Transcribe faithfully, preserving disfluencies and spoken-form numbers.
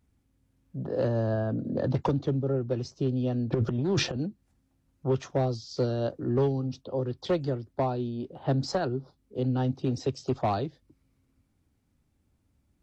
uh, the contemporary Palestinian revolution, which was uh, launched or triggered by himself in nineteen sixty-five.